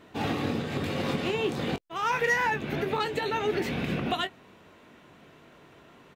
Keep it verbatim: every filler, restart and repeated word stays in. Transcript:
भाग रहे, तूफान चल रहा है।